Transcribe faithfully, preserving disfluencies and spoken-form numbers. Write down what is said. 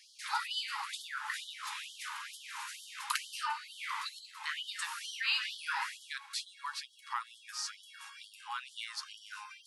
One is